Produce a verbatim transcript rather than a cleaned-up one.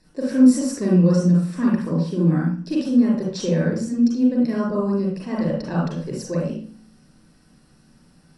The Franciscan was in a frightful humor, kicking at the chairs and even elbowing a cadet out of his way.